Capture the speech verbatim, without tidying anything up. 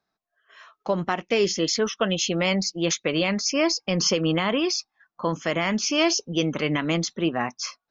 Comparteix els seus coneixements i experiències en seminaris, conferències i entrenaments privats.